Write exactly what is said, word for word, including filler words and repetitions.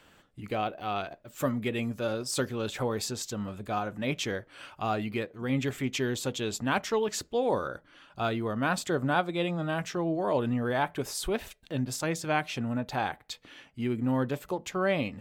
You got, uh, from getting the circulatory system of the god of nature, uh, you get ranger features such as Natural Explorer. Uh, you are master of navigating the natural world, and you react with swift and decisive action when attacked. You ignore difficult terrain.